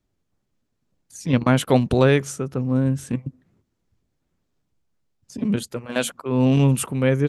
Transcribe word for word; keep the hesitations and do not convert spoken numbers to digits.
Sim, é mais complexa também, sim. Sim, mas também acho que um dos comédias